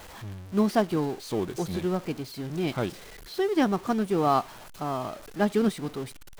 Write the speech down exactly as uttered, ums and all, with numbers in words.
農作業をするわけですよね。そうですね、はい、そういう意味ではまあ彼女はあラジオの仕事をし